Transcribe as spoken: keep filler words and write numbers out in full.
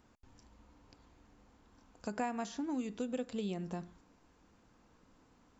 какая машина у ютубера клиента